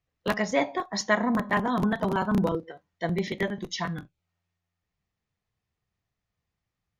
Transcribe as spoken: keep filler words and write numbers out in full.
La caseta està rematada amb una teulada en volta, també feta de totxana.